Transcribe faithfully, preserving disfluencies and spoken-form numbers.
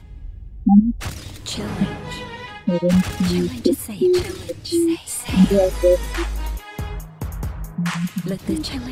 Challenge. Challenge, say challenge. Say, say. Let the challenge.